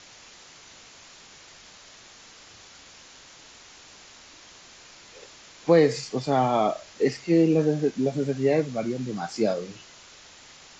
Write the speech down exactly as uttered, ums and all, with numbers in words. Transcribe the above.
Pues, o sea, es que las, nece- las necesidades varían demasiado.